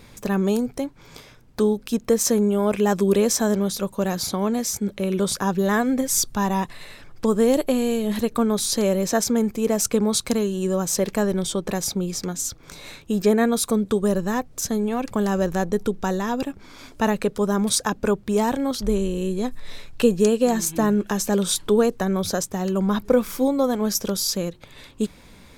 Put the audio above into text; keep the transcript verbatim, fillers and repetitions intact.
nuestra mente. Tú quites, Señor, la dureza de nuestros corazones, eh, los ablandes para poder eh, reconocer esas mentiras que hemos creído acerca de nosotras mismas. Y llénanos con tu verdad, Señor, con la verdad de tu palabra, para que podamos apropiarnos de ella, que llegue hasta, hasta los tuétanos, hasta lo más profundo de nuestro ser, y